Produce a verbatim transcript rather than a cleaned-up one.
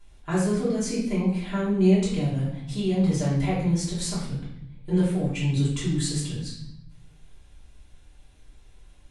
As little does he think how near together he and his antagonist have suffered in the fortunes of two sisters.